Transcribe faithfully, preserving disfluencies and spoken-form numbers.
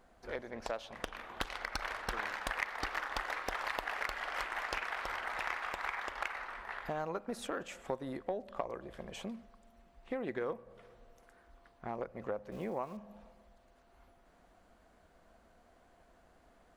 editing session. And let me search for the old color definition. Here you go. Uh, let me grab the new one.